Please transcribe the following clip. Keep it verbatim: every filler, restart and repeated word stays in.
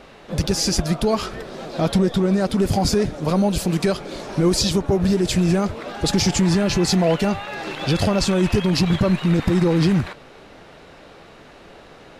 Décaisser cette victoire à tous les Toulonnais, à tous les Français, vraiment du fond du cœur. Mais aussi, je ne veux pas oublier les Tunisiens, parce que je suis Tunisien, je suis aussi Marocain. J'ai trois nationalités, donc j'oublie pas mes pays d'origine.